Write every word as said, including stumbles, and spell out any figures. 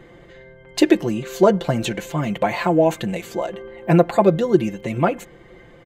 Typically, floodplains are defined by how often they flood, and the probability that they might